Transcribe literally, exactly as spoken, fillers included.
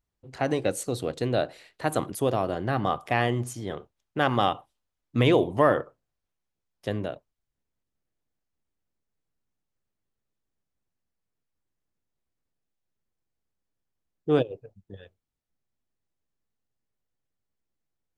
他那个厕所真的，他怎么做到的那么干净，那么没有味儿，真的。对对对